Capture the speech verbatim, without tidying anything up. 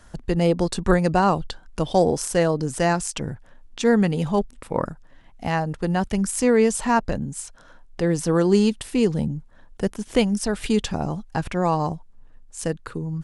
been able to bring about the wholesale disaster Germany hoped for, and when nothing serious happens, there is a relieved feeling that the things are futile after all, said Kuhn.